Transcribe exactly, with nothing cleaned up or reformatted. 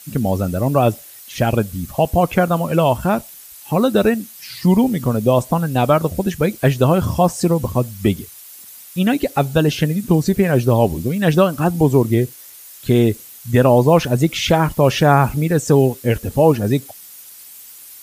که مازندران را از شر دیوها پاک کردم و الی آخر. حالا داره شروع میکنه داستان نبرد خودش با یک اژدهای خاصی رو بخواد بگه. اینایی که اول شنیدید توصیف این اژدها بود و این اژدها اینقدر بزرگه که درازاش از یک شهر تا شهر میرسه و ارتفاعش از یک